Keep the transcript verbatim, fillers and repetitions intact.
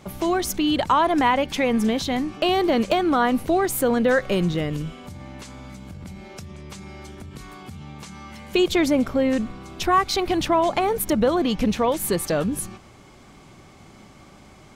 a four-speed automatic transmission, and an inline four-cylinder engine. Features include traction control and stability control systems,